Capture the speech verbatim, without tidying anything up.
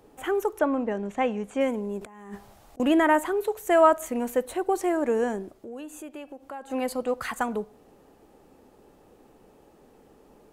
상속 전문 변호사 유지은입니다. 우리나라 상속세와 증여세 최고 세율은 오이시디 국가 중에서도 가장 높